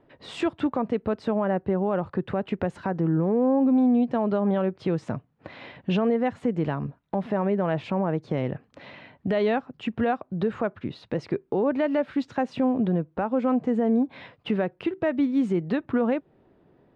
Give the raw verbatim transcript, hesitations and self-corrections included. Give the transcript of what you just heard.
Surtout quand tes potes seront à l'apéro alors que toi, tu passeras de longues minutes à endormir le petit au sein. J'en ai versé des larmes, enfermée dans la chambre avec Yael. D'ailleurs, tu pleures deux fois plus parce que, au-delà de la frustration de ne pas rejoindre tes amis, tu vas culpabiliser de pleurer